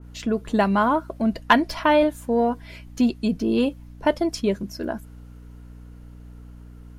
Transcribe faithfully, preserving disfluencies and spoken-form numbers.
schlug Lamarr und Antheil vor, die Idee patentieren zu lassen.